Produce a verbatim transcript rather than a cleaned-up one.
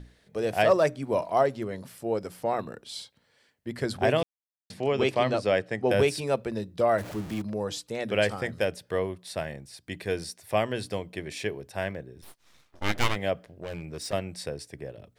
But it felt I, like you were arguing for the farmers because waking, I don't for the farmers. Up, though, I think well, that's, waking up in the dark would be more standard. But I time. think that's bro science because the farmers don't give a shit what time it is. We're getting up when the sun says to get up.